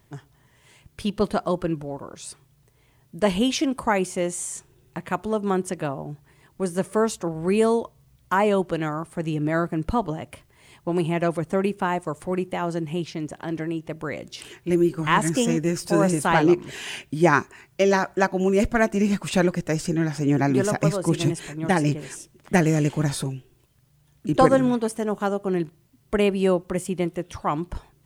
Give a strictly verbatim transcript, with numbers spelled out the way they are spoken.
people to open borders. The Haitian crisis a couple of months ago was the first real eye-opener for the American public when we had over thirty-five or forty thousand Haitians underneath the bridge. Let me go ahead and say this to the Hispanic. Ya, la, la comunidad hispana tiene que escuchar lo que está diciendo la señora Luisa. Escuchen. Dale, si dale, dale, corazón. Y Todo perdón. el mundo está enojado con el previo presidente Trump